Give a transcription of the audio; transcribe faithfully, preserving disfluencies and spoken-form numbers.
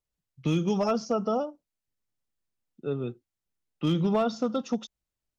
Duygu varsa da evet. Duygu varsa da çok